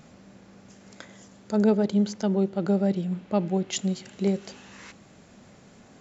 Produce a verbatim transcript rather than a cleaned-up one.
поговорим с тобой поговорим побочный лет